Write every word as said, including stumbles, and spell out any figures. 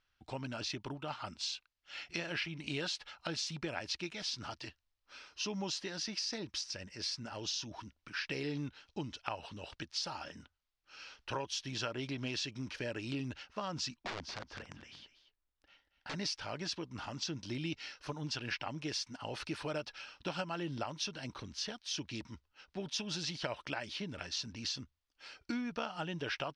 kommen als ihr Bruder Hans. Er erschien erst, als sie bereits gegessen hatte. So musste er sich selbst sein Essen aussuchen, bestellen und auch noch bezahlen. Trotz dieser regelmäßigen Querelen waren sie unzertrennlich. Eines Tages wurden Hans und Lilli von unseren Stammgästen aufgefordert, doch einmal in Landshut ein Konzert zu geben, wozu sie sich auch gleich hinreißen ließen. Überall in der Stadt